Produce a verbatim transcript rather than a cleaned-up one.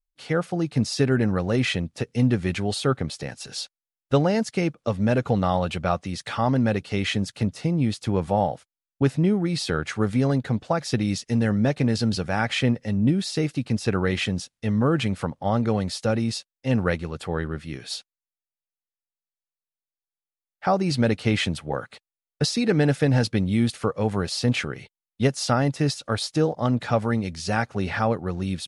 carefully considered in relation to individual circumstances. The landscape of medical knowledge about these common medications continues to evolve, with new research revealing complexities in their mechanisms of action and new safety considerations emerging from ongoing studies and regulatory reviews. How these medications work. Acetaminophen has been used for over a century, yet scientists are still uncovering exactly how it relieves